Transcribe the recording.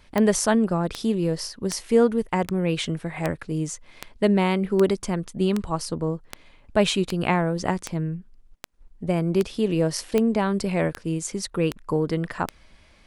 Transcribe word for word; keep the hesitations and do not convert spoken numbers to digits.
and the sun god Helios was filled with admiration for Heracles, the man who would attempt the impossible by shooting arrows at him. Then did Helios fling down to Heracles his great golden cup.